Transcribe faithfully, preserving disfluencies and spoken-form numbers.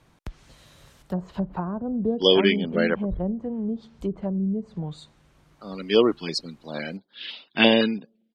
Das Verfahren birgt einen inhärenten Nichtdeterminismus. On a meal replacement plan, and